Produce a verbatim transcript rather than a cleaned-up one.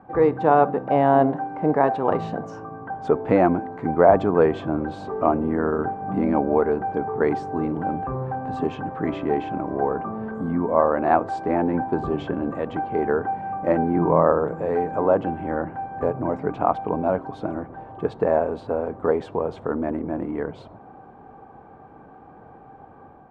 Great job and congratulations. So Pam, congratulations on your being awarded the Grace Leland Physician Appreciation Award. You are an outstanding physician and educator, and you are a, a legend here at Northridge Hospital Medical Center, just as uh, Grace was for many, many years.